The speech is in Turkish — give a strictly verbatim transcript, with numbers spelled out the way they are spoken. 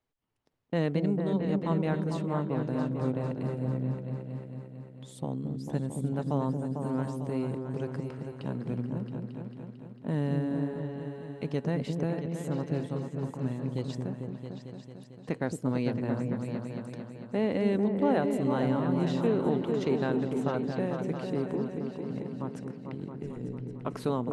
Ee, benim bunu yapan bir arkadaşım var bu arada, yani böyle eee, son senesinde falan üniversiteyi bırakıp kendi bölümüne eee, Ege'de işte sinema televizyon okumaya geçti. Tekrar sınava girdi yani. Ve eee, mutlu hayatından ya. Yaşı oldukça ilerledi sadece. Tek şey bu. Artık bir eee, aksiyon almak